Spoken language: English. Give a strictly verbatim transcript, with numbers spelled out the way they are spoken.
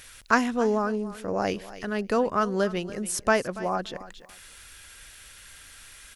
I have a longing for life, and I go on living in spite of logic.